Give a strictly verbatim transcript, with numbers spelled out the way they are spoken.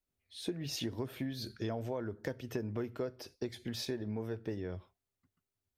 Celui-ci refuse et envoie le capitaine Boycott expulser les mauvais payeurs.